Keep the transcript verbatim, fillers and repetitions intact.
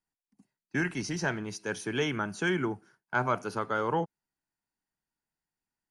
Türgi siseminister Süleyman Soylu ähvardas aga Euroopa